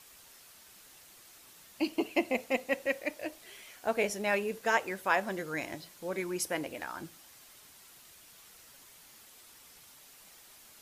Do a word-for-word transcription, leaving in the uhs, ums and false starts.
Okay, so now you've got your five hundred grand. What are we spending it on?